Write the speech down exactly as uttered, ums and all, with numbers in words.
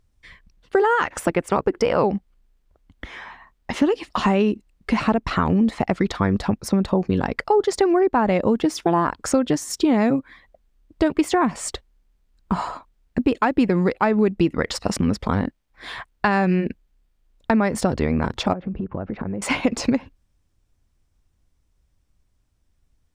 relax, like it's not a big deal. I feel like if I had a pound for every time t- someone told me like, oh, just don't worry about it, or just relax, or just, you know, don't be stressed. Oh, I'd be, I'd be the, ri- I would be the richest person on this planet. Um, I might start doing that, charging people every time they say it to me.